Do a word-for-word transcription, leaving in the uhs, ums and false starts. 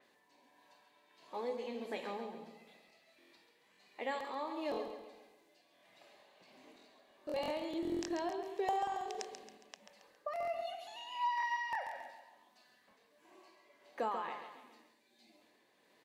Only the animals I own. I don't own you. Where do you come from? Why are you here? God.